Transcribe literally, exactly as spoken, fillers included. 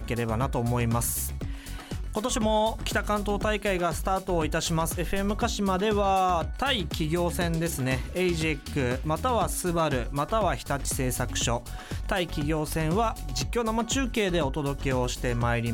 ければなと思います。今年も北関東大会がスタートをいたします。 エフエム 鹿島では対企業戦ですね、エイジェックまたはスバルまたは日立製作所、対企業戦は実況生中継でお届けをしてまいります。